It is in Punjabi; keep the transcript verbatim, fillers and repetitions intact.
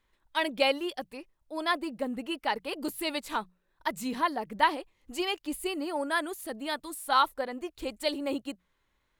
ਅਣਗਹਿਲੀ ਅਤੇ ਉਹਨਾਂ ਦੀ ਗੰਦਗੀ ਕਰਕੇ ਗੁੱਸੇ ਵਿੱਚ ਹਾਂ। ਅਜਿਹਾ ਲੱਗਦਾ ਹੈ ਜਿਵੇਂ ਕਿਸੇ ਨੇ ਉਨ੍ਹਾਂ ਨੂੰ ਸਦੀਆਂ ਤੋਂ ਸਾਫ਼ ਕਰਨ ਦੀ ਖੇਚੱਲ ਹੀ ਨਹੀਂ ਕੀਤੀ।